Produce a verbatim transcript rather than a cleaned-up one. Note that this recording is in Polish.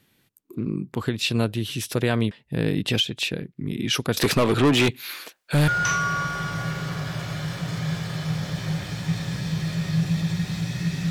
pochylić się nad ich historiami i cieszyć się i szukać tych nowych ludzi.